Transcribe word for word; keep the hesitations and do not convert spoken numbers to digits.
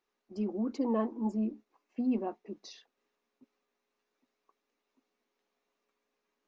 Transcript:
Die Route nannten sie "Fever Pitch".